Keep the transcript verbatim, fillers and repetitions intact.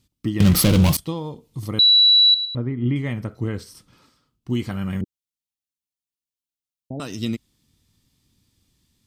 πήγαινε φέρε μου αυτό, βρε. Δηλαδή λίγα είναι τα quest που είχαν ένα. Γενικά